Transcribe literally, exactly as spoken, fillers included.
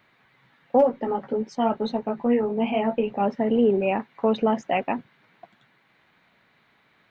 Ootamatult saabus aga koju mehe abikaasa Lilia koos lastega.